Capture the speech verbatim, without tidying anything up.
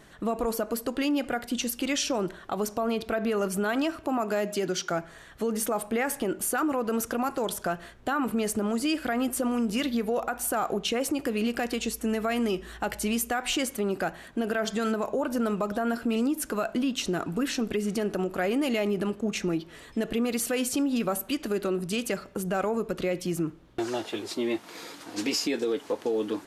Вопрос о поступлении практически решен, а восполнять пробелы в знаниях помогает дедушка. Владислав Пляскин сам родом из Краматорска. Там в местном музее хранится мундир его отца, участника Великой Отечественной войны, активиста-общественника, награжденного орденом Богдана Хмельницкого лично бывшим президентом Украины Леонидом Кучмой. На примере своей семьи воспитывает он в детях здоровый патриотизм. Мы начали с ними беседовать по поводу